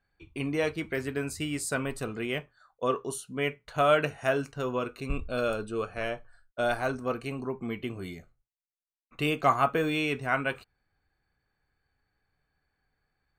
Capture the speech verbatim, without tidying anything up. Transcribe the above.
India की presidency इस समय चल रही है और उसमें थर्ड हेल्थ वर्किंग जो है हेल्थ वर्किंग ग्रुप मीटिंग हुई है। ठीक है, कहाँ पे हुई है ये ध्यान रखिए।